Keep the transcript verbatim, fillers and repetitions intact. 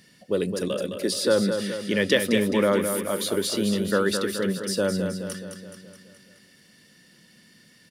willing to learn, because um, you know, definitely what I've, I've sort of seen in various different um,